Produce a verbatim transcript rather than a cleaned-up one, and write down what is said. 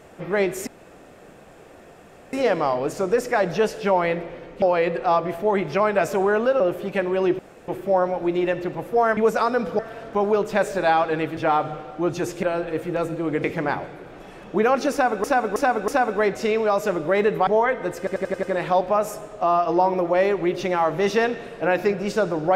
grade C M O. So this guy just joined uh, before he joined us, so we're a little if he can really perform what we need him to perform. He was unemployed, but we'll test it out, and if his job, we'll just, if he doesn't do a good, kick him out. We don't just have a, have, a, have, a, have a great team, we also have a great advisory board that's going to help us uh, along the way reaching our vision, and I think these are the right